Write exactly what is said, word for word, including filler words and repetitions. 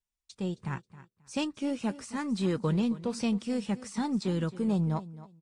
していた。せんきゅうひゃくさんじゅうごねんとせんきゅうひゃくさんじゅうろくねんの